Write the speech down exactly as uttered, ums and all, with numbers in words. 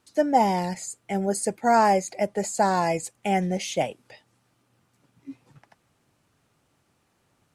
the mass and was surprised at the size and the shape.